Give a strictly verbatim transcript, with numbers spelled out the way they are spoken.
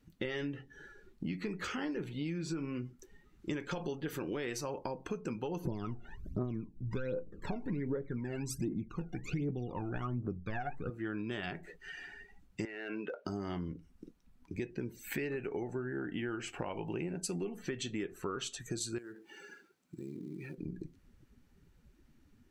And you can kind of use them in a couple of different ways. I'll, I'll put them both on. Um, the company recommends that you put the cable around the back of your neck and um, get them fitted over your ears probably. And it's a little fidgety at first because they're they